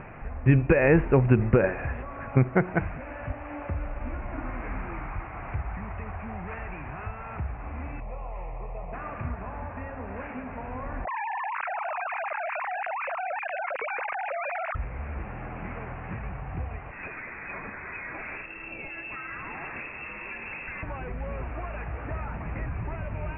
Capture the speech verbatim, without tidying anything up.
The best of the best.